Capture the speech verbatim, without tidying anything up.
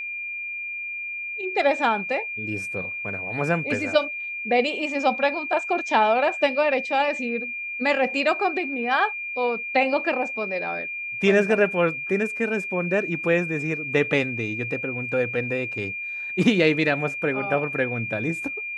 Interesante. Listo. Bueno, vamos a Y si empezar. son, Beni, y si son preguntas corchadoras, ¿tengo derecho a decir, me retiro con dignidad o tengo que responder? A ver, Tienes que, cuéntame. repor- tienes que responder y puedes decir depende. Y yo te pregunto depende de qué. Y ahí miramos pregunta por Oh, pregunta. ¿Listo?